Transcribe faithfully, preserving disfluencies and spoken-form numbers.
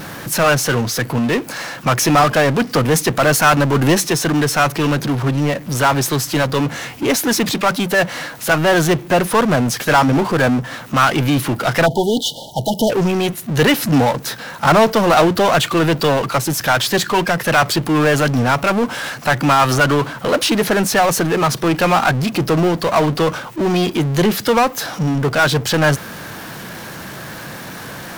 celé sedm sekundy. Maximálka je buď to dvě stě padesát nebo dvě stě sedmdesát kilometrů v hodině v závislosti na tom, jestli si připlatíte za verzi Performance, která mimochodem má i výfuk a krapovič a také umí mít drift mod. Ano, tohle auto, ačkoliv je to klasická čtyřkolka, která připojuje zadní nápravu, tak má vzadu lepší diferenciál se dvěma spojkama a díky tomu to auto umí i driftovat, dokáže přenést